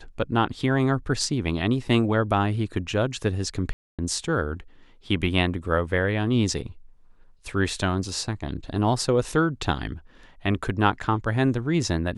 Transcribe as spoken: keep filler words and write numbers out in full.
act, but not hearing or perceiving anything whereby he could judge that his companion stirred, he began to grow very uneasy. Threw stones a second, and also a third time, and could not comprehend the reason that